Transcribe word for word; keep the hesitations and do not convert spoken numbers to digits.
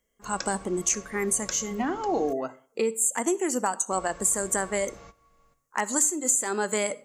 pop up in the true crime section? No. It's, I think there's about twelve episodes of it. I've listened to some of it.